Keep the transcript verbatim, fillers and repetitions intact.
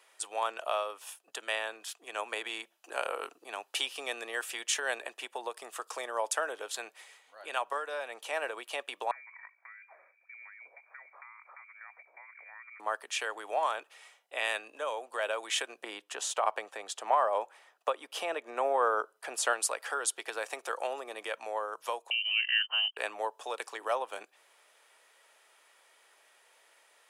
one of demand, you know, maybe, uh, you know, peaking in the near future and, and people looking for cleaner alternatives. And right. in Alberta and in Canada, we can't be blind to the market share we want. And no, Greta, we shouldn't be just stopping things tomorrow. But you can't ignore concerns like hers, because I think they're only going to get more vocal and more politically relevant